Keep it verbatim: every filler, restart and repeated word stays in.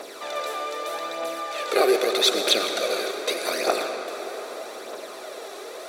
Právě proto jsme přátelé, ty a já.